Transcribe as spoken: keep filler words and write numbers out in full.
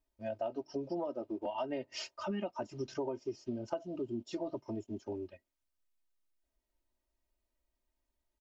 야, 나도 궁금하다, 그거. 안에 카메라 가지고 들어갈 수 있으면 사진도 좀 찍어서 보내주면 좋은데.